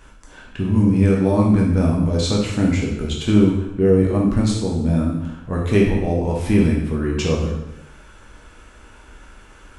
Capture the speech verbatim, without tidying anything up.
to whom he had long been bound by such friendship as two very unprincipled men are capable of feeling for each other.